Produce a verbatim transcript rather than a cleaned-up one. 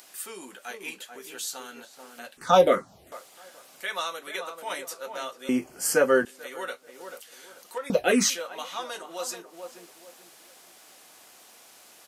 food I ate with your son at Khaybar. Okay, Muhammad, we get the point about the severed aorta. According to Aisha, Muhammad wasn't